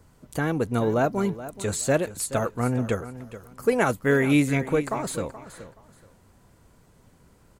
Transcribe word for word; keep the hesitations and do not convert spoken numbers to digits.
Time with no leveling, just set it, start running dirt. Cleanout's very easy and quick also.